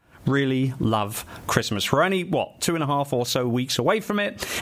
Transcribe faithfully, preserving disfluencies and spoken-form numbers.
Really love Christmas. We're only, what, two and a half or so weeks away from it.